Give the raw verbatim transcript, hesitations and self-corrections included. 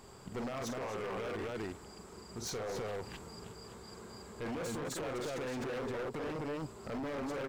the mouse guard already. So, so and this one's got a strange opening. I'm not